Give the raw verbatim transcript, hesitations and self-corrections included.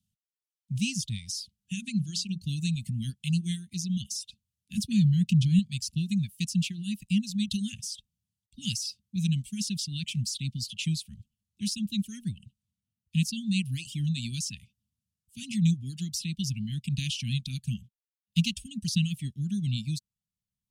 These days, having versatile clothing you can wear anywhere is a must. That's why American Giant makes clothing that fits into your life and is made to last. Plus, with an impressive selection of staples to choose from, there's something for everyone. And it's all made right here in the U S A. Find your new wardrobe staples at American Giant dot com and get twenty percent off your order when you use